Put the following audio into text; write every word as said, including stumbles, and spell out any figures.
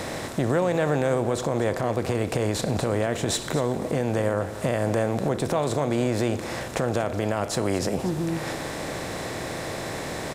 You really never know what's going to be a complicated case until you actually go in there, and then what you thought was going to be easy turns out to be not so easy. Mm-hmm.